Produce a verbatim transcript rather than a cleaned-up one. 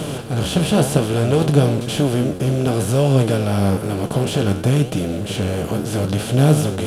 אני חושב שהסבלנות גם, שוב, אם, אם נחזור רגע למקום של הדייטים, שזה עוד לפני הזוגיות,